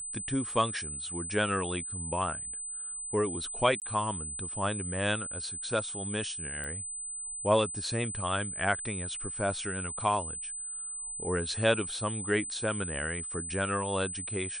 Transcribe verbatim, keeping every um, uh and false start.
The two functions were generally combined, for it was quite common to find a man a successful missionary, while at the same time acting as professor in a college, or as head of some great seminary for general education.